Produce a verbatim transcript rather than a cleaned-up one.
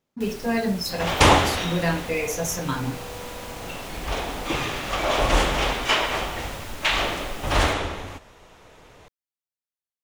visto de la emisora Fox durante esa semana?